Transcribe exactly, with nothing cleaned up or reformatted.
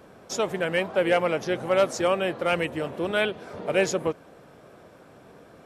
Adesso finalmente abbiamo la circolazione tramite un tunnel. Adesso